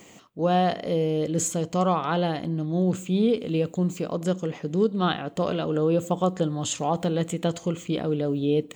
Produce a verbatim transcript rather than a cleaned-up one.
وللسيطرة على النمو فيه ليكون في أضيق الحدود، مع إعطاء الأولوية فقط للمشروعات التي تدخل في أولويات